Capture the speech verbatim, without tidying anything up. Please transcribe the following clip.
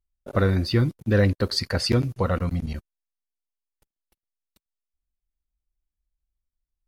la prevención de la intoxicación por aluminio.